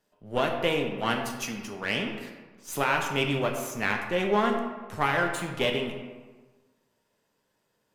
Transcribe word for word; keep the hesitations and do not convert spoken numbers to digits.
what they want to drink, slash maybe what snack they want prior to getting